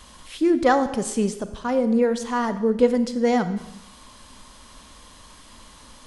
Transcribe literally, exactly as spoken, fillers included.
Few delicacies the pioneers had were given to them.